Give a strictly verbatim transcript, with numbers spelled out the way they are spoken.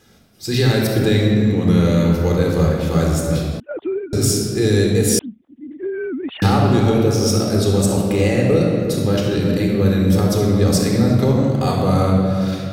Sicherheitsbedenken oder whatever, ich weiß es nicht. Es, äh, es, ich habe gehört, dass es sowas auch gäbe, zum Beispiel in, bei den Fahrzeugen, die aus England kommen, aber